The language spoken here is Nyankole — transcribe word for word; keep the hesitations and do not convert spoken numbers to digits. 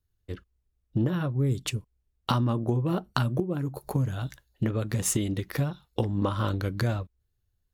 Nahabwekyo amagoba agu barikukora nibagasindika omu mahanga gaabo.